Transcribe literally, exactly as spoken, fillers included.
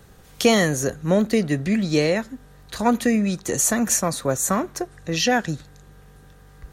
quinze montée de Bullières, trente-huit, cinq cent soixante, Jarry